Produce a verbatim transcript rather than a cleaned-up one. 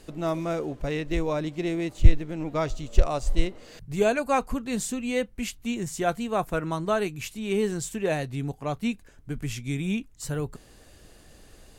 Name û peyedê û alîgirê wê çê dibin û gaştî çi astê. Diyaloga Kurdên Sûriyê piştî înisiyatîva fermandarê giştî yê Hêzên Sûriya Demokratîk bi piştgirî serok